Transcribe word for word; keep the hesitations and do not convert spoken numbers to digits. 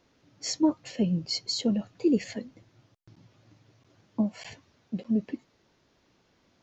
smartphones sur leur téléphone. Enfin, dans le petit